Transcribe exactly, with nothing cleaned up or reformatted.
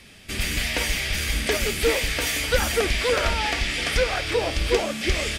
That's a crime! That's a fucking